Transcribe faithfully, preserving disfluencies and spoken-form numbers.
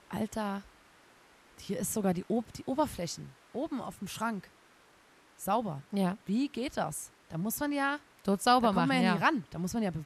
Alter, hier ist sogar die, o- die Oberflächen oben auf dem Schrank sauber. Ja. Wie geht das? Da muss man ja... Dort sauber da machen, man ja, ja nie ran. Da muss man ja be-